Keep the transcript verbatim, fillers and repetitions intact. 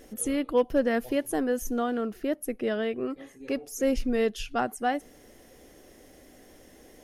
Die Zielgruppe der vierzehn- bis neunundvierzigjährigen gibt sich mit Schwarz-Weiß